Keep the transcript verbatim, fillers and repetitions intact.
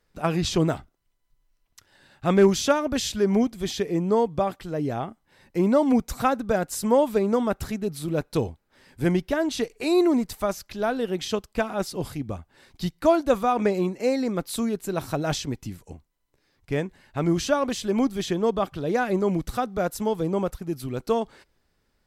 הראשונה, המאושר בשלמות ושאינו בר כליה, אינו מותחד בעצמו ואינו מתחיד את זולתו. ומכאן שאינו נתפס כלל לרגשות כעס או חיבה, כי כל דבר מעין אלה מצוי אצל החלש מטבעו. כן? המאושר בשלמות ושאינו בר כליה, אינו מותחד בעצמו ואינו מתחיד את זולתו.